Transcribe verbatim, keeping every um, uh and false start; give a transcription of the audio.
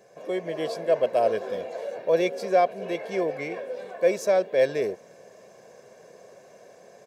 कोई मेडिएशन का बता देते हैं। और एक चीज़ आपने देखी होगी, कई साल पहले